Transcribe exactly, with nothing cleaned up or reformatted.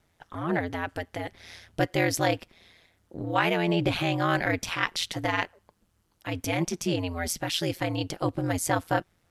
honor that, but the, but there's like, why do I need to hang on or attach to that identity anymore, especially if I need to open myself up